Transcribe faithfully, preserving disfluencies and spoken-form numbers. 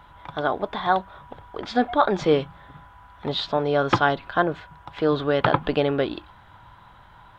I was like, what the hell? There's no buttons here. And it's just on the other side. It kind of feels weird at the beginning, but